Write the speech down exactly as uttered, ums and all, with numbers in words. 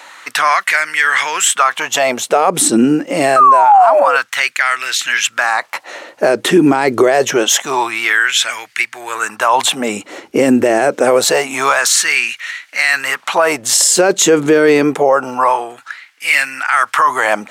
Talk. I'm your host, Doctor James Dobson, and uh, I want to take our listeners back uh, to my graduate school years. I hope people will indulge me in that. I was at U S C, and it played such a very important role in our program.